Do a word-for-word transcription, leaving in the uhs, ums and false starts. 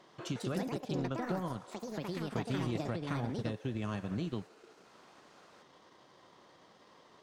To enter the kingdom of God, for it is easier for a camel to go through the eye of a needle